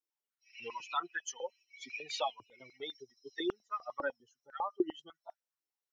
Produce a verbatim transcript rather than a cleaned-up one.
Nonostante ciò, si pensava che l'aumento di potenza avrebbe superato gli smantelli.